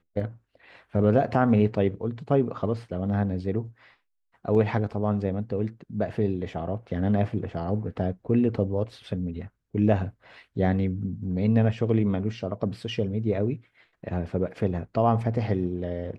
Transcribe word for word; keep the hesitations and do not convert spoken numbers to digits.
فبدأت أعمل إيه؟ طيب قلت طيب خلاص لو أنا هنزله، أول حاجة طبعا زي ما أنت قلت بقفل الإشعارات. يعني أنا قافل الإشعارات بتاع كل تطبيقات السوشيال ميديا كلها. يعني بما إن أنا شغلي ملوش علاقة بالسوشيال ميديا قوي، آه، فبقفلها طبعا. فاتح ال-